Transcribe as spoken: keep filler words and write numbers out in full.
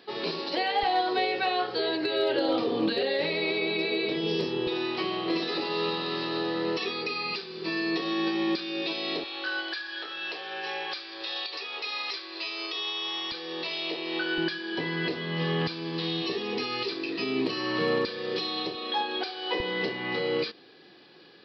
Tell me about the good old days.